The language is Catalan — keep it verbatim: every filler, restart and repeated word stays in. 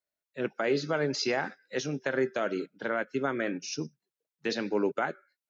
El País Valencià és un territori relativament subdesenvolupat